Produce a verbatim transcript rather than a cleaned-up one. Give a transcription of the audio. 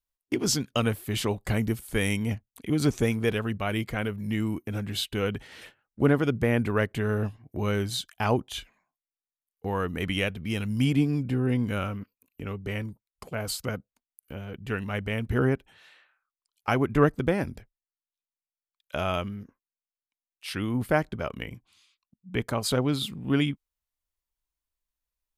it was an unofficial kind of thing. It was a thing that everybody kind of knew and understood. Whenever the band director was out, or maybe you had to be in a meeting during, um, you know, band class that uh, during my band period, I would direct the band. Um, true fact about me, because I was really